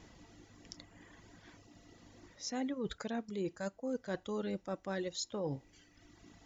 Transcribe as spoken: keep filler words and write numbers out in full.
салют корабли какой которые попали в стол